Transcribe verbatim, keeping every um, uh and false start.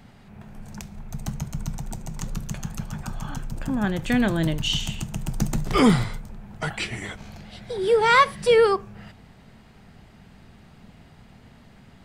Come on, come on, come on, adrenaline and shh. I can't. You have to.